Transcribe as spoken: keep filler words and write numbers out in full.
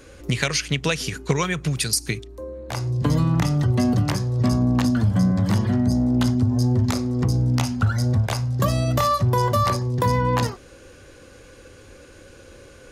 Ни хороших, ни плохих, кроме путинской.